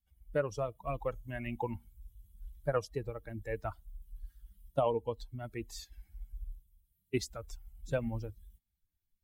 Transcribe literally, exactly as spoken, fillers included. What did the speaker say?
perusalgoritmia, niin kuin perustietorakenteita, taulukot, mapit, listat, semmoiset.